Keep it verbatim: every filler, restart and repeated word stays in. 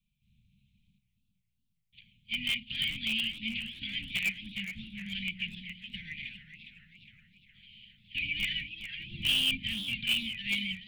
And then finally, we have contacts, which are over on it that will start out. So you have two means of getting an